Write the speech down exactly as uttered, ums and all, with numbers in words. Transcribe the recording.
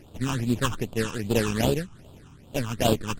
Mensen die vastzetten, bedrijven leiden. En gaan kijken wat